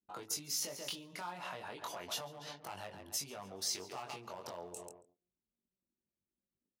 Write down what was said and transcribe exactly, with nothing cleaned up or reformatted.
佢知石建街係喺葵涌，但係唔知有冇小巴經嗰度。